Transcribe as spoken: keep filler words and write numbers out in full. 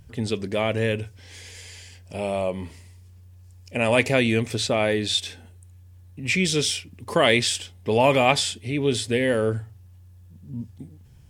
workings of the Godhead. Um, and I like how you emphasized Jesus Christ, the Logos. He was there